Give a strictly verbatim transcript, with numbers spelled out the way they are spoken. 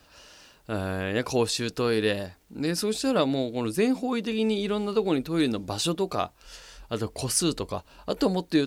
えー、公衆トイレで、そしたらもうこの全方位的にいろんなところにトイレの場所とか、あと個数とか、あともっと言う